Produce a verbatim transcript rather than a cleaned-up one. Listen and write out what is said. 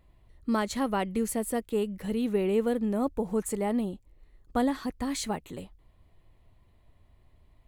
माझ्या वाढदिवसाचा केक घरी वेळेवर न पोहोचल्याने मला हताश वाटले.